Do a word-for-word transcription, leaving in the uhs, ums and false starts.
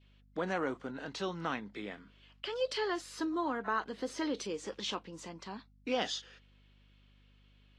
when they're open until nine p m. Can you tell us some more about the facilities at the shopping centre? Yes.